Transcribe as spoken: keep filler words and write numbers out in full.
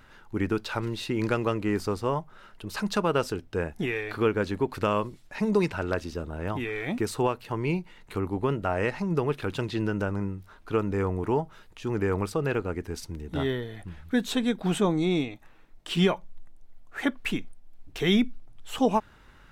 우리도 잠시 인간관계에 있어서 좀 상처받았을 때 예. 그걸 가지고 그다음 행동이 달라지잖아요. 예. 소확혐이 결국은 나의 행동을 결정짓는다는 그런 내용으로 쭉 내용을 써내려가게 됐습니다. 예. 음. 그 책의 구성이 기억, 회피, 개입, 소확